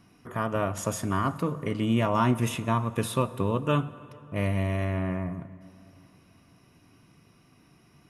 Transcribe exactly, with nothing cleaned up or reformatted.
cada assassinato, ele ia lá, investigava a pessoa toda, é,